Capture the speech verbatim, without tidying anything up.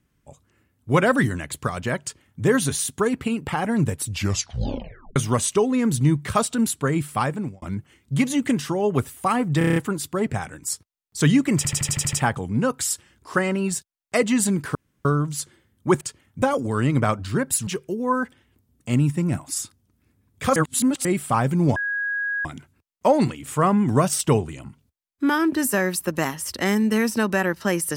Whatever your next project, there's a spray paint pattern that's just right. As Rust-Oleum's new Custom Spray five in one gives you control with five different spray patterns. So you can tackle nooks, crannies, edges, and curves without worrying about drips or anything else. Custom Spray five in one. Only from Rust-Oleum. Mom deserves the best, and there's no better place to